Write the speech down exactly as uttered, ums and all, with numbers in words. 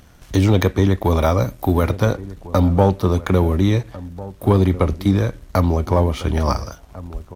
És una capella quadrada coberta amb volta de creueria quadripartida amb la clau assenyalada.